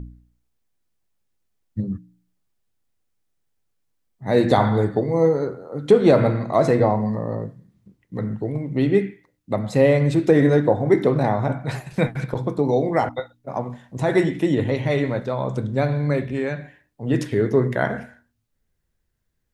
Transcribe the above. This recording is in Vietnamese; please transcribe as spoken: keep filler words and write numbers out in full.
Ừ. Hai vợ chồng thì cũng ờ, trước giờ mình ở Sài Gòn, ờ, mình cũng chỉ biết Đầm Sen, Suối Tiên thôi, còn không biết chỗ nào hết. Cũng tôi cũng không rành đó. ông, ông thấy cái gì cái gì hay hay mà cho tình nhân này kia, ông giới thiệu tôi một cái.